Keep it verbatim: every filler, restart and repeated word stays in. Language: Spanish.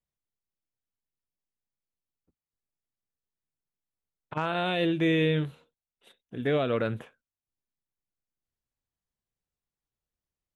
Ah, el de... El de Valorant.